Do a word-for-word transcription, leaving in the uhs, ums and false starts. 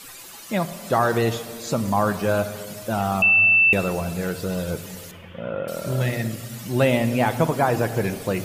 You know, Darvish, Samardzija, uh, the other one. There's a uh, Lynn. Lynn, yeah, a couple guys I couldn't play